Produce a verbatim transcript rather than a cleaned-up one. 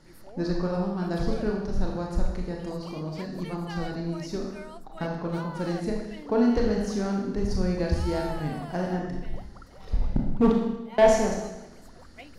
Les recordamos mandar sus preguntas al WhatsApp que ya todos conocen y vamos a dar inicio a, con la conferencia con la intervención de Zoe García Romero. Adelante. Muchas gracias.